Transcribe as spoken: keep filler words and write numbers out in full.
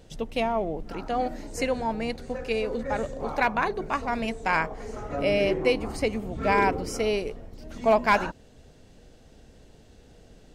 do que a outra. Então, seria um momento porque o, o trabalho do parlamentar é, ter de ser divulgado, ser colocado em